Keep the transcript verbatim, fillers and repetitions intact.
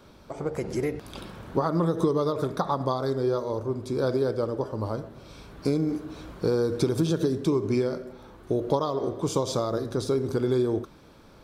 waxba ka jirin waxaan marka koobaad halkan ka cambaaraynaya oo runtii aad iyo aad aan ugu xumahay in telefishinka Ethiopia uu qoraal uu ku soo saaray inkastoo iminka la leeyahay